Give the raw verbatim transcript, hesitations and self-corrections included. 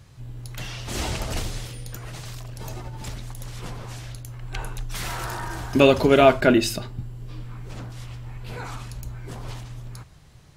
Vado a coverare Kalista.